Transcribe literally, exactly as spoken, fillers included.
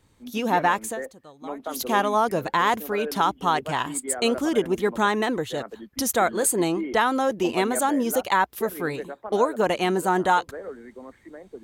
You have access to the largest catalog of ad-free top podcasts included with your Prime membership. To start listening, download the Amazon Music app for free or go to amazon dot com.